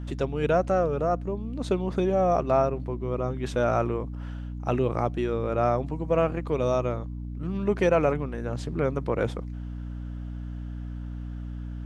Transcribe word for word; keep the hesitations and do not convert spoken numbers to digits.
cita muy grata, ¿verdad? Pero no sé, me gustaría hablar un poco, ¿verdad? Aunque sea algo, algo rápido, ¿verdad? Un poco para recordar eh, lo que era hablar con ella, simplemente por eso.